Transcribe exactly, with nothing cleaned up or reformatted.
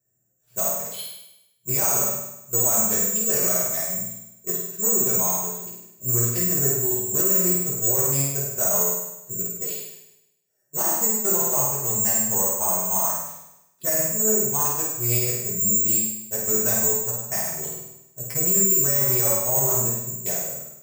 selfish. The other, the one that Healy recommends, is true democracy, in which individuals willingly subordinate themselves to the state. Like his philosophical mentor Karl Marx, Chen Healy wanted to create a community that resembles a family, a community where we are all in this together,